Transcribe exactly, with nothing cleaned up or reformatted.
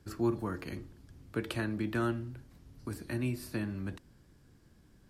with woodworking, but can be done with any thin material.